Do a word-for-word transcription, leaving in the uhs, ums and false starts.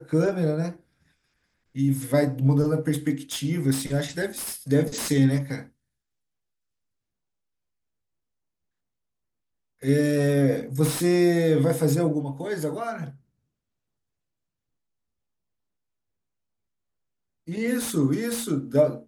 câmera, né? E vai mudando a perspectiva, assim, eu acho que deve, deve ser, né, cara? É, você vai fazer alguma coisa agora? Isso, isso. Dá,